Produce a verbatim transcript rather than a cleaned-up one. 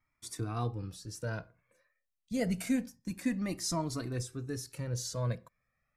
two albums is that, yeah, they could they could make songs like this with this kind of sonic